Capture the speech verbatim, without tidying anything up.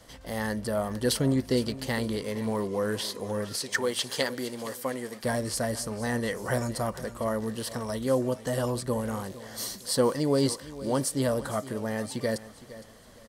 And um, just when you think it can't get any more worse, or the situation can't be any more funnier, the guy decides to land it right on top of the car. We're just kind of like, yo, what the hell is going on? So anyways, once the helicopter lands, you guys